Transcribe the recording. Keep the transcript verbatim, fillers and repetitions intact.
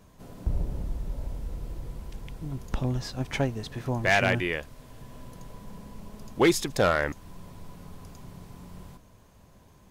Polis, I've tried this before. I'm Bad sure. idea. Waste of time.